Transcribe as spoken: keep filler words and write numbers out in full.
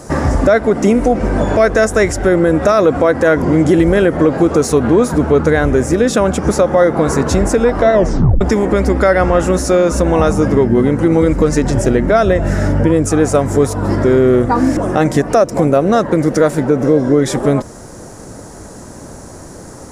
Dar cu timpul, partea asta experimentală, partea în ghilimele plăcută s-a dus după trei ani de zile și au început să apară consecințele care au fost motivul pentru care am ajuns să, să mă las de droguri. În primul rând, consecințe legale. Bineînțeles, am fost uh, anchetat, condamnat pentru trafic de droguri și pentru